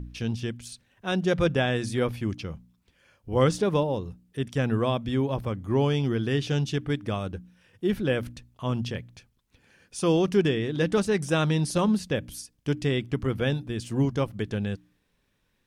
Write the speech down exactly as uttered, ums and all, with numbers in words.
relationships and jeopardize your future. Worst of all, it can rob you of a growing relationship with God if left unchecked. So today, let us examine some steps to take to prevent this root of bitterness.